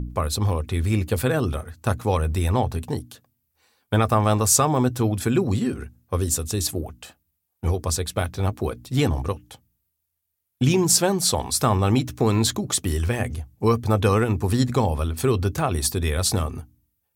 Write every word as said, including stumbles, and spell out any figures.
som hör till vilka föräldrar tack vare D N A-teknik. Men att använda samma metod för lodjur har visat sig svårt. Nu hoppas experterna på ett genombrott. Linn Svensson stannar mitt på en skogsbilväg och öppnar dörren på vid gavel för att detaljstudera snön.